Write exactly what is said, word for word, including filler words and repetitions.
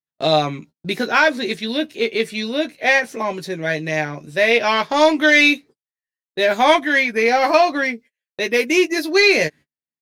Um, because obviously, if you look if you look at Flomaton right now, they are hungry. They're hungry. They are hungry. They they need this win.